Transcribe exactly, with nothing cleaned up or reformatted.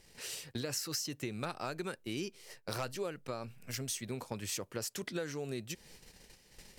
la société Mahagm et Radio Alpa. Je me suis donc rendu sur place toute la journée du